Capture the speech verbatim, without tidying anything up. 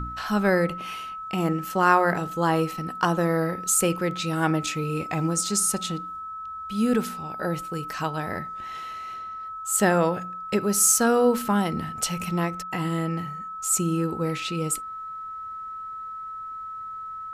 covered in flower of life and other sacred geometry, and was just such a beautiful earthly color. So it was so fun to connect and see where she is.